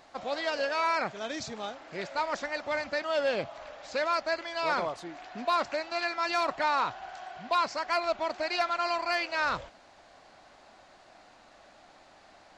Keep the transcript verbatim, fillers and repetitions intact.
Podía llegar. Clarísima, ¿eh? Estamos en el cuarenta y nueve. Se va a terminar. Va, sí. va a extender el Mallorca. Va a sacar de portería Manolo Reina.